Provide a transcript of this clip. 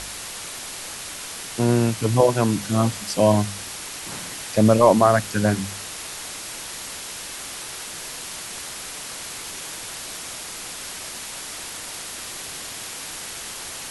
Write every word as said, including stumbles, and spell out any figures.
إمم، طب هو كان كويس آه. كان مروّق معانا الكلام.